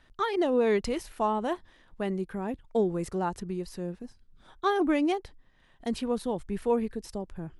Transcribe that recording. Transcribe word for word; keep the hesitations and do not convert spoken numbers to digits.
"I know where it is, father," Wendy cried, always glad to be of service. "I'll bring it," and she was off before he could stop her.